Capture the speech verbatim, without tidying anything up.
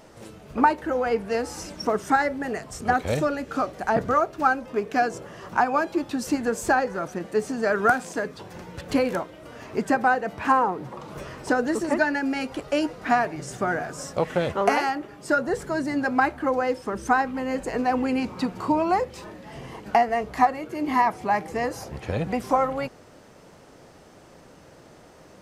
Microwave this for five minutes, not okay. fully cooked. I brought one because I want you to see the size of it. This is a russet potato. It's about a pound. So this okay. is going to make eight patties for us. Okay. All right. And so this goes in the microwave for five minutes, and then we need to cool it, and then cut it in half like this okay. before we